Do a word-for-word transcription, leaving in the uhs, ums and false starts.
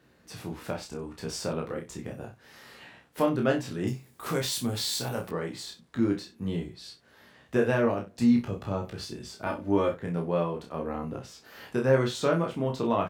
to Full Festival to celebrate together. Fundamentally, Christmas celebrates good news, that there are deeper purposes at work in the world around us, that there is so much more to life